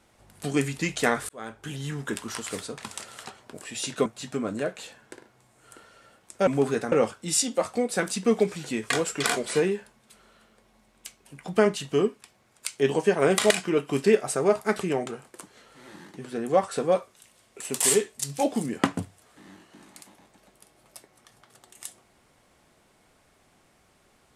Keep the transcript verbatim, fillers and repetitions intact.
pour éviter qu'il y ait un, un pli ou quelque chose comme ça. Donc ceci comme un petit peu maniaque. Moi, vous êtes un... Alors ici par contre c'est un petit peu compliqué. Moi ce que je conseille, c'est de couper un petit peu et de refaire la même forme que l'autre côté, à savoir un triangle. Et vous allez voir que ça va se coller beaucoup mieux.